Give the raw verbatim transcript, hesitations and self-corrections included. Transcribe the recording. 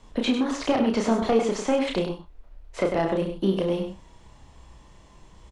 But you must get me to some place of safety, said Beverly eagerly.